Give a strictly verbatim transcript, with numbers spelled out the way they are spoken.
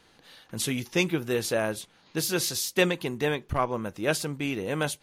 And so you think of this as, this is a systemic endemic problem at the S M B to M S